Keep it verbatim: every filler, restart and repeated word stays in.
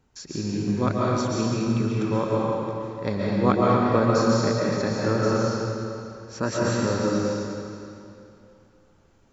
in what is being neutral and what happens at the centers, such as the